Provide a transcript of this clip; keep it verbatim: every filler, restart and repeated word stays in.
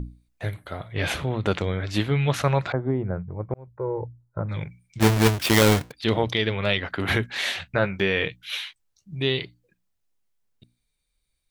なんか、いや、そうだと思います。自分もその類なんで、もともと、あの、全然違う情報系でもない学部なんで、で、